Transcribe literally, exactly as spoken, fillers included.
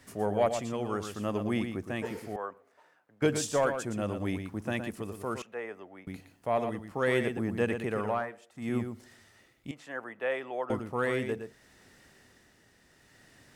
for watching over us for another week. We thank you for a good start to another week. We thank you for the first day of the week. Father, we pray that we would dedicate our lives to you each and every day. Lord, we pray that